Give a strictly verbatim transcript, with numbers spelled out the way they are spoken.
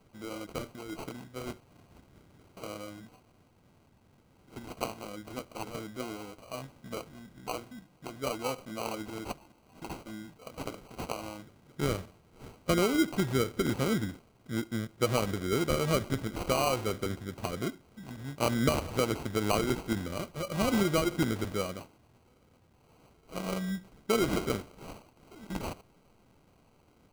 the definitely symbolize um some ability that we've got lots of knowledge is yeah. And all this is the eternity. The hand of it, I have different stars that they should have it. I'm not jealous of the lightest in that. How do you like to live in that? Um, that is it then.